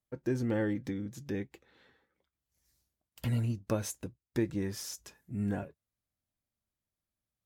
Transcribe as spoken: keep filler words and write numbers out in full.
with this married dude's dick. And then he busts the biggest nut